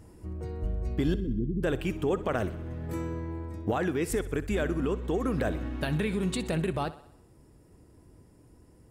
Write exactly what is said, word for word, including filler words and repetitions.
పిల్లల ఎదుగుదలకి తోడ్పడాలి. వాళ్ళు వేసే ప్రతి అడుగులో తోడుండాలి. తండ్రి గురించి తండ్రి బాధ్యత